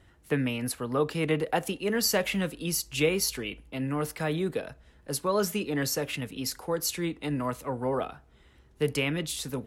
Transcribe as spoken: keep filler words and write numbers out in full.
The mains were located at the intersection of East J Street and North Cayuga, as well as the intersection of East Court Street and North Aurora. The damage to the